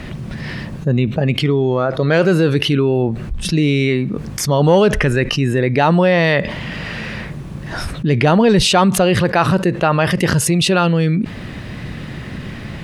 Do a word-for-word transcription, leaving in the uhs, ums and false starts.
אני, אני כאילו, את אומרת את זה וכאילו, יש לי צמרמורת כזה, כי זה לגמרי, לגמרי לשם צריך לקחת את המערכת יחסים שלנו עם,